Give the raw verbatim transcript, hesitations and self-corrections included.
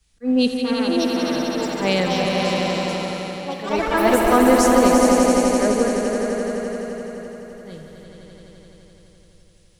Bring me cash. I am. Have I cried upon their cities?